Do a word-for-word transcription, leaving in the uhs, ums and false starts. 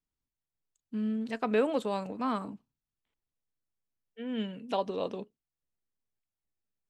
음, 약간 매운 거 좋아하는구나. 음, 나도, 나도.